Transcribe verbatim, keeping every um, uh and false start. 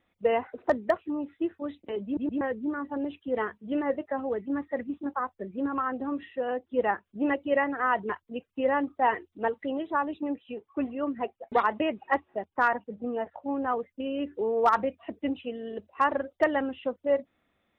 صدقني الصيف وشتاء ديما ديما ما فماش كيران، ديما هذاك هو، ديما السيرفيس متعطل، ديما ما عندهمش كيران، ديما كيران عادنا الكيران ثاني ما لقيناش علاش نمشي كل يوم هكا. وعباد اكثر تعرف الدنيا سخونه وصيف وعباد تحب تمشي للبحر. تكلم الشوفير